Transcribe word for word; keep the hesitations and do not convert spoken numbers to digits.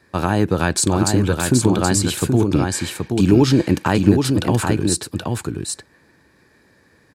bereits neunzehnhundertfünfunddreißig verboten, die Logen enteignet und aufgelöst.